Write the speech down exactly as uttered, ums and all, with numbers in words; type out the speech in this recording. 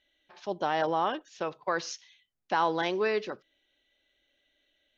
dialogue. So, of course, foul language or